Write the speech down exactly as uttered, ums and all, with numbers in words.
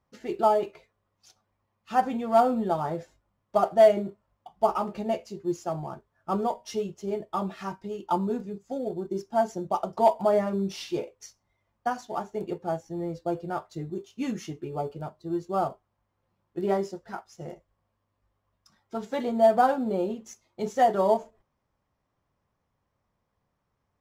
it like having your own life, but then, but I'm connected with someone. I'm not cheating. I'm happy. I'm moving forward with this person, but I've got my own shit. That's what I think your person is waking up to, which you should be waking up to as well. With the Ace of Cups here. Fulfilling their own needs instead of